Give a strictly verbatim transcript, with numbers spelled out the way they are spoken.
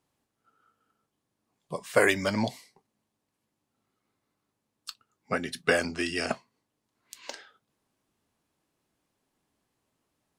but very minimal. Might need to bend the uh,